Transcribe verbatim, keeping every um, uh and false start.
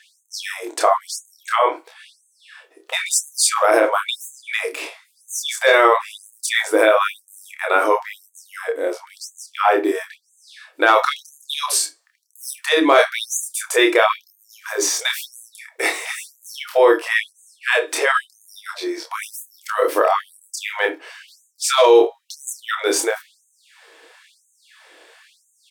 She ain't taught me, you know. And so I have my niece Nick. She's down. She's the hell out, and I hope you enjoy it as much as I did. Now, you did my best to take out his sniff. You poor kid. You had terrible allergies, but he threw it for hours. Human. So, you're the sniff.